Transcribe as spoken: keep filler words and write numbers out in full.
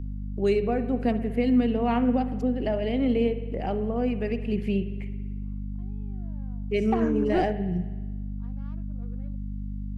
وبرده كان في فيلم اللي هو عامله بقى في الجزء الاولاني اللي هي الله يبارك لي فيك. ايوه، جميلة صح. أوي. انا عارفه الاغنيه اللي